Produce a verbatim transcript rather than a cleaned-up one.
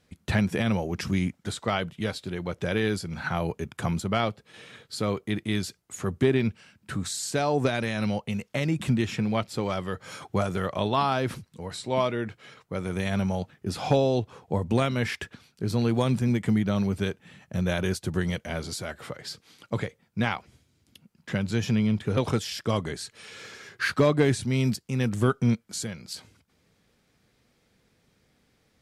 tenth animal, which we described yesterday what that is and how it comes about. So it is forbidden to sell that animal in any condition whatsoever, whether alive or slaughtered, whether the animal is whole or blemished. There's only one thing that can be done with it, and that is to bring it as a sacrifice. Okay, now, transitioning into Hilchos Shgogos. Shgogos means inadvertent sins.